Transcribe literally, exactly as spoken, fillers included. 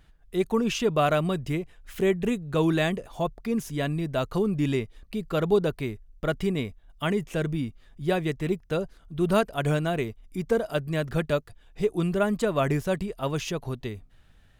एकोणीसशे बारा मध्ये फ्रेडरिक गौलँड हॉपकिन्स यांनी दाखवून दिले की कर्बोदके, प्रथिने आणि चरबी याव्यतिरिक्त दुधात आढळणारे इतर अज्ञात घटक हे उंदरांच्या वाढीसाठी आवश्यक होते.